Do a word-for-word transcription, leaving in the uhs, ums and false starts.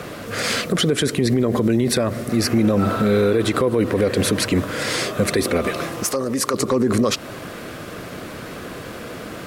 No przede wszystkim z gminą Kobylnica i z gminą Redzikowo i powiatem słupskim w tej sprawie. Stanowisko cokolwiek wnosi?